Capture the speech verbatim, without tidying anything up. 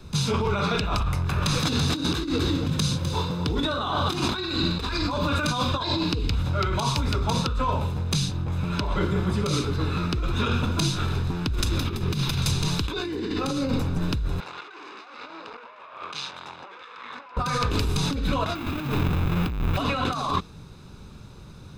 올라가자. 오잖아. 가운데 쳐, 가운데. 막고 있어, 가운데 쳐. 왜 무지가는 저. 아이고, 들어와. 어디 갔다?